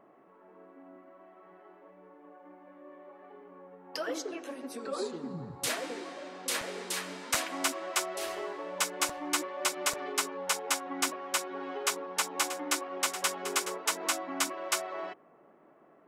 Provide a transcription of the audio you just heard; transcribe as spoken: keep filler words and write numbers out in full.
Точно продюсер.